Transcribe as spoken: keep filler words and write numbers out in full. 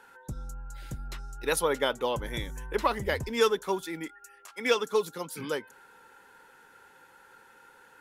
And that's why they got Darvin Ham. They probably got any other coach, any any other coach that comes to the Lakers.